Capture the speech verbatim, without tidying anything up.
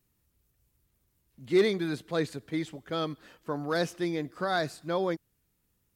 Getting to this place of peace will come from resting in Christ, knowing